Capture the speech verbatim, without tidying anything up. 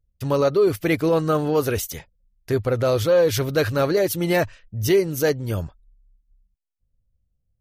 молодой в преклонном возрасте. Ты продолжаешь вдохновлять меня день за днем.